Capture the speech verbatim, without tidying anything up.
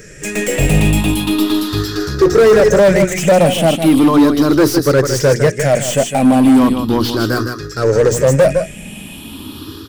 Ukraina qurolli sharqiy viloyatlarda separatistlarga qarshi amaliyot boshladi. Afg'onistonda